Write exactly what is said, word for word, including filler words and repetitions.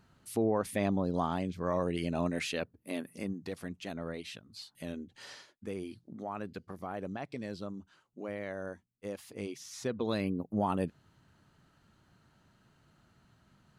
four family lines were already in ownership in, in different generations. And they wanted to provide a mechanism where if a sibling wanted